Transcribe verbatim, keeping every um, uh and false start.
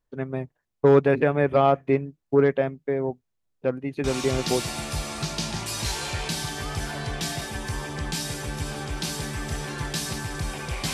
सोचने में। तो जैसे हमें रात दिन पूरे टाइम पे वो जल्दी से जल्दी हमें पहुंच।